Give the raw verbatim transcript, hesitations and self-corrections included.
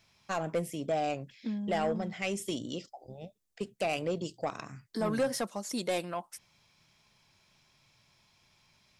มันเป็นสีแดงแล้วมันให้สีของพริกแกงได้ดีกว่าเราเลือกเฉพาะสีแดงเนาะ